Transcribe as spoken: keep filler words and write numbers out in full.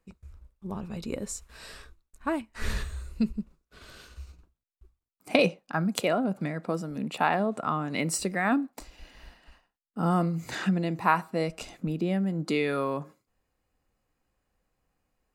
a lot of ideas. Hi. Hey, I'm Michaela with Mariposa Moonchild on Instagram. Um, I'm an empathic medium and do